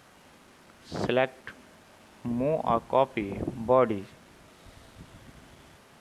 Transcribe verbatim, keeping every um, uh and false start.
Select Move a copy body.